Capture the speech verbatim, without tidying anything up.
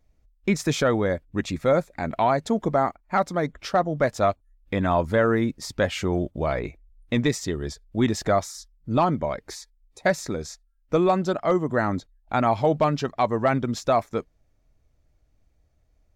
It's the show where Richie Firth and I talk about how to make travel better in our very special way. In this series, we discuss Lime bikes, Teslas, the London Overground, and a whole bunch of other random stuff that